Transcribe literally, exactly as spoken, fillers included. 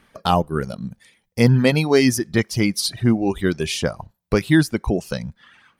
algorithm. In many ways, it dictates who will hear this show. But here's the cool thing.